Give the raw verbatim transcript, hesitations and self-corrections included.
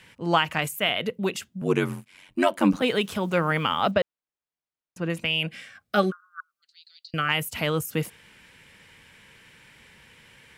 like I said, which would have not completely killed the rumour, but would have been a denies Taylor Swift